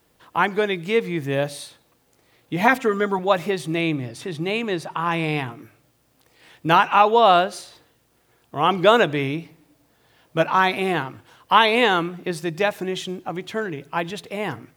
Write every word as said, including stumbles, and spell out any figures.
I'm going to give you this. You have to remember what his name is. His name is I am. Not I was, or I'm going to be, but I am. I am is the definition of eternity. I just am.